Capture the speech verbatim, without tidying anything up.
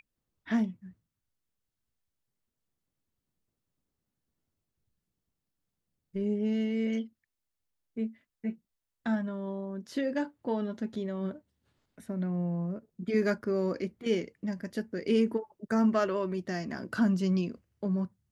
はい。えええ、で、あの、中学校の時の、その、留学を得て、なんかちょっと英語頑張ろうみたいな感じに思っ